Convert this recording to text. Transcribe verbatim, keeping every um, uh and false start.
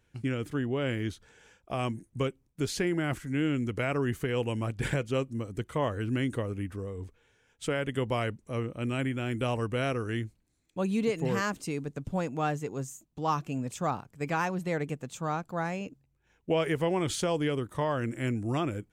you know, three ways. Um, but the same afternoon, the battery failed on my dad's other, the car, his main car that he drove. So I had to go buy a, a ninety-nine dollars battery. Well, you didn't for, have to, but the point was it was blocking the truck. The guy was there to get the truck, right? Well, if I want to sell the other car and, and run it,